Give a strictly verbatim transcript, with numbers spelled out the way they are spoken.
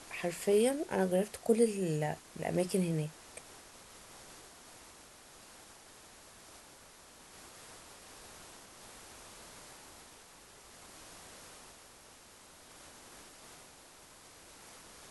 حرفيا انا جربت كل ال- الاماكن هناك.